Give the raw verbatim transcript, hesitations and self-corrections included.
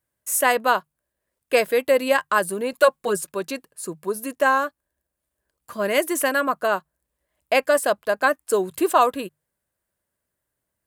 सायबा, कॅफेटेरिया आजूनय तो पचपचीत सूपुच दिता? खरेंच दिसना म्हाका. एका सप्तकांत चवथी फावट ही.